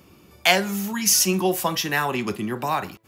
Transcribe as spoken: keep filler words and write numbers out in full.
every single functionality within your body.